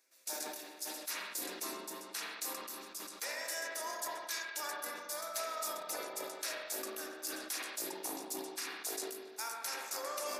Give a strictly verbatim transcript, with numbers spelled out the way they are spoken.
I'm not so